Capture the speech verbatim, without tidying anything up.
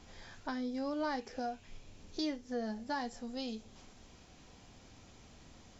And you like it that way.